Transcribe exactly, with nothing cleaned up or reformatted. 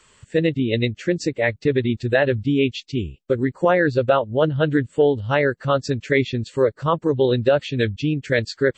affinity and intrinsic activity to that of D H T, but requires about one hundred fold higher concentrations for a comparable induction of gene transcript.